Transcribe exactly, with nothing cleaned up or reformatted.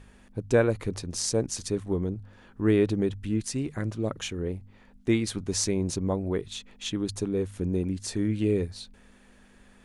A delicate and sensitive woman, reared amid beauty and luxury, these were the scenes among which she was to live for nearly two years.